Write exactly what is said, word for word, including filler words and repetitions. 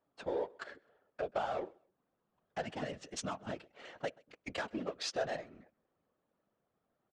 talk about, and again, it's it's not like like Gabby looks stunning,